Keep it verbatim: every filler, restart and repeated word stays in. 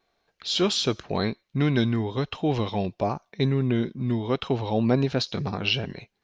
Sur ce point, nous ne nous retrouverons pas et nous ne nous retrouverons manifestement jamais.